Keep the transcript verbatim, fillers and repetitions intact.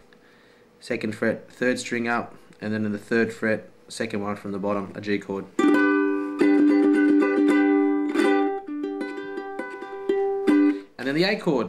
second fret, third string up, and then in the third fret, second one from the bottom, a G chord. And then the A chord.